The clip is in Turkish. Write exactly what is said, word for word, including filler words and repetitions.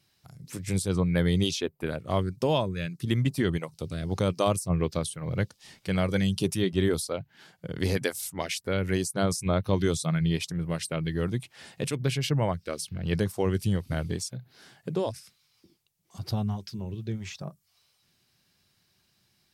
Bütün sezonun emeğini iş ettiler. Abi doğal yani, pilin bitiyor bir noktada. Yani bu kadar darsan rotasyon olarak. Kenardan Nketiah giriyorsa bir hedef maçta, Reiss Nelson'a kalıyorsan hani geçtiğimiz maçlarda gördük. E çok da şaşırmamak lazım. Yani yedek forvetin yok neredeyse. E doğal. Atahan Altınordu demişti.